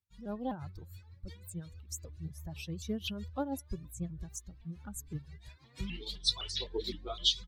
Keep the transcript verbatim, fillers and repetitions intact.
laureatów, policjantki w stopniu starszej sierżant oraz policjanta w stopniu aspiranta. Chcę Państwa powitać